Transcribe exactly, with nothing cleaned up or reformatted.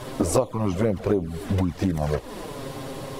Законот време пребујте имаме.